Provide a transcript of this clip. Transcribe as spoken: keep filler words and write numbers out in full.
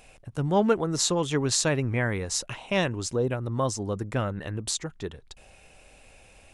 At the moment when the soldier was sighting Marius, a hand was laid on the muzzle of the gun and obstructed it.